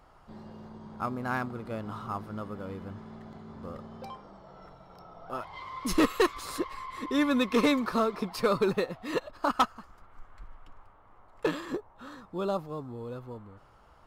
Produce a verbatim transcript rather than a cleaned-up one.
I mean, I am going to go and have another go even. But... Uh, even the game can't control it. We'll have one more, we'll have one more.